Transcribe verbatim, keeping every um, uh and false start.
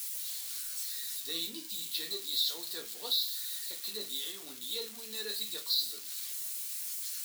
d ayen i t-yeǧǧan ad yesɛu tabɣest akken ad iɛiwen yal win ara t-id-iqesden.